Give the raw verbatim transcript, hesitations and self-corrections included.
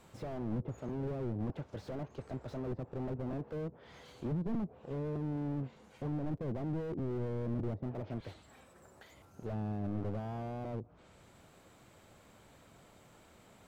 Muchas familias y muchas personas que están pasando quizás por un mal momento, y es bueno, eh, un momento de cambio y de motivación para la gente. La, mi papá